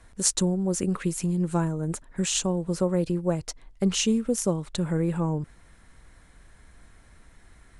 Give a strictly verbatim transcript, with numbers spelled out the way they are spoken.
The storm was increasing in violence, her shawl was already wet, and she resolved to hurry home.